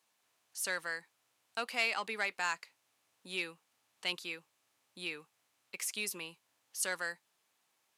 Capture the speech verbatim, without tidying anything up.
Server. Okay, I'll be right back. You. Thank you. You. Excuse me. Server.